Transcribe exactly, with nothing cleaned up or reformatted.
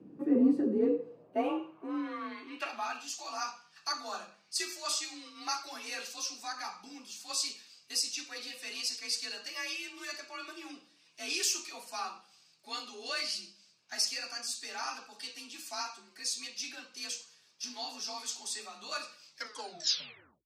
A referência dele tem um, um trabalho de escolar. Agora, se fosse um maconheiro, se fosse um vagabundo, se fosse esse tipo aí de referência que a esquerda tem, aí não ia ter problema nenhum. É isso que eu falo. Quando hoje a esquerda está desesperada porque tem de fato um crescimento gigantesco de novos jovens conservadores, é